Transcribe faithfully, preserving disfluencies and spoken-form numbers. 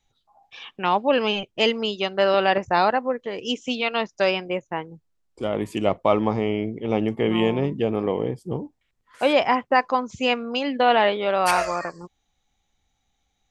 No, por mi- el millón de dólares ahora, porque, ¿y si yo no estoy en diez años? Claro, y si la palmas en el año que viene, No. ya no lo ves, ¿no? Oye, hasta con cien mil dólares yo lo hago ahora mismo.